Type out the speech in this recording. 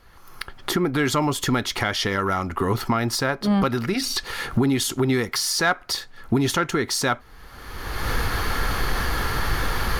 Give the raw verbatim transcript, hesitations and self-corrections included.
Too, there's almost too much cachet around growth mindset, mm. but at least when you when you accept when you start to accept